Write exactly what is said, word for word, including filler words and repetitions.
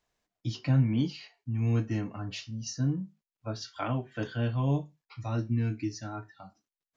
Ich kann mich nur dem anschließen, was Frau Ferrero-Waldner gesagt hat.